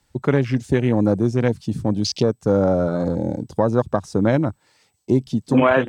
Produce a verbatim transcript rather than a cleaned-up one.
Au collège Jules Ferry, on a des élèves qui font du skate euh, trois heures par semaine et qui tombent ouais,